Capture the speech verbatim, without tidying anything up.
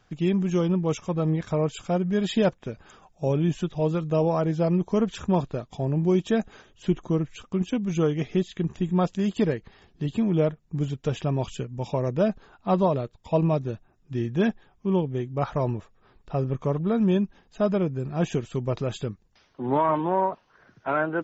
keyin bu joyni boshqa odamga qaror chiqarib berishyapti. Oliy sud hozir da'vo arizamni ko'rib chiqmoqda. Qonun bo'yicha sud ko'rib chiqquncha bu joyga hech kim tegmasligi kerak. Lekin ular buzib tashlamoqchi. Buxoroda adolat qolmadi, deydi Ulug'bek Bahromov. Tadbirkor bilan men Sadriddin Ashur suhbatlashdim. Muammo ana